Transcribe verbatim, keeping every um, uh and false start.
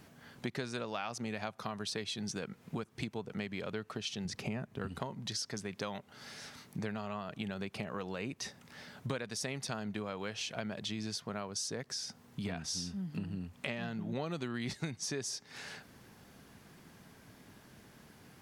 because it allows me to have conversations that with people that maybe other Christians can't, or mm-hmm. just because they don't, they're not on, you know, they can't relate. But at the same time, do I wish I met Jesus when I was six? Yes. Mm-hmm. Mm-hmm. And mm-hmm. one of the reasons is